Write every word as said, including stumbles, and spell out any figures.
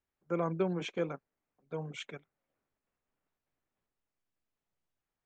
دول عندهم مشكلة، عندهم مشكلة.